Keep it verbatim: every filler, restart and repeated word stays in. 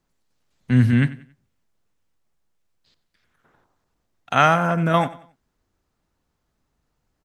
Uhum. Ah, não.